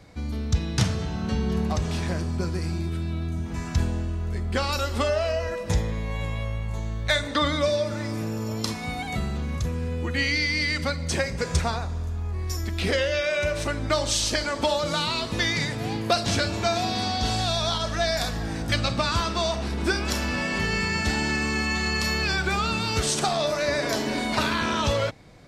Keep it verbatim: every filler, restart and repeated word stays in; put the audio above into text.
I can't believe the God of earth and glory would even take the time to care for no sinner boy like me. But you know, I read in the Bible the little story